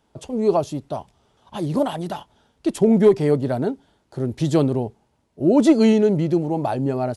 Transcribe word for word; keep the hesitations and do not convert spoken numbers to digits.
천국에 갈 수 있다. 아, 이건 아니다. 종교개혁이라는 그런 비전으로 오직 의인은 믿음으로 말미암아라